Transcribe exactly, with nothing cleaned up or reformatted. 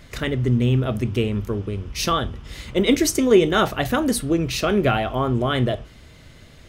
kind of the name of the game for Wing Chun. And interestingly enough, I found this Wing Chun guy online that